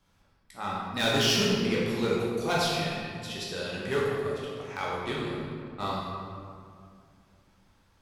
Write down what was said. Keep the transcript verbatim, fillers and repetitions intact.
Um, now, this shouldn't be a political question. It's just an empirical question about how we're doing. Um,